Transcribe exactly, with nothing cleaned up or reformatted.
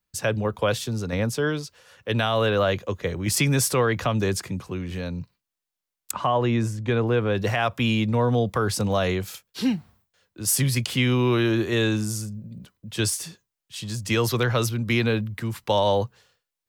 had more questions than answers. And now they're like, okay, we've seen this story come to its conclusion. Holly's going to live a happy, normal person life. Susie Q is just, she just deals with her husband being a goofball.